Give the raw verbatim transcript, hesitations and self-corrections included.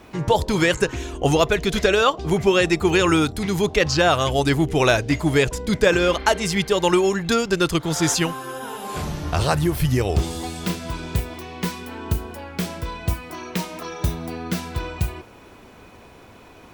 Porte ouverte. On vous rappelle que tout à l'heure, vous pourrez découvrir le tout nouveau Kadjar. Hein. Rendez-vous pour la découverte tout à l'heure à dix-huit heures dans le hall deux de notre concession. Radio Figaro.